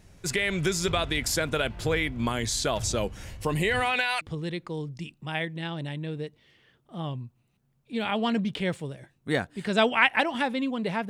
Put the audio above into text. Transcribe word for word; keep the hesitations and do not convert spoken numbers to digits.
This game, this is about the extent that I played myself. So from here on out, political deep mired now, and I know that, um, you know, I want to be careful there. Yeah, because I I don't have anyone to have that.